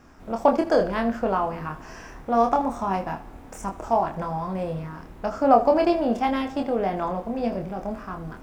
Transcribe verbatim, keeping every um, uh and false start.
แล้วคนที่ตื่นง่ายมันคือเราไงคะเราก็ต้องมาคอยแบบซัพพอร์ตน้องอะไรอย่างเงี้ยแล้วคือเราก็ไม่ได้มีแค่หน้าที่ดูแลน้องเราก็มีอย่างอื่นที่เราต้องทำอ่ะ